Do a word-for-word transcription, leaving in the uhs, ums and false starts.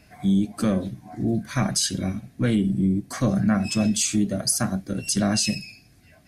一个乌帕齐拉，位于克纳专区的萨德基拉县。